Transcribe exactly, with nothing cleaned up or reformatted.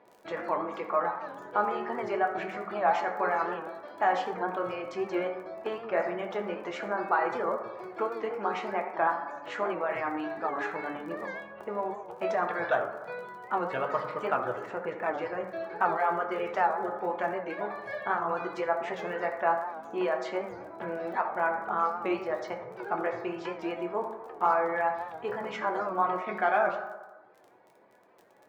যে ফর্মালিটি করা। আমি এখানে জেলা প্রশাসক হয়ে আসার পরে আমি সিদ্ধান্ত নিয়েছি যে এই ক্যাবিনেটের নির্দেশনার বাইরেও প্রত্যেক মাসের একটা শনিবারে আমি গণশুনানি নিব এবং এটা আমরা আমাদের জেলা প্রশাসকের কার্যালয় আমরা আমাদের এটা পোর্টালে দেব। আমাদের জেলা প্রশাসনের একটা ই আছে, আপনার পেজ আছে, আমরা পেজে দিয়ে দিব। আর এখানে সাধারণ মানুষের কারা